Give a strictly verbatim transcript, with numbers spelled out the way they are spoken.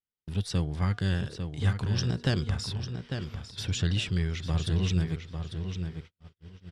Zwrócę uwagę, jak różne tempa są. Słyszeliśmy już bardzo różne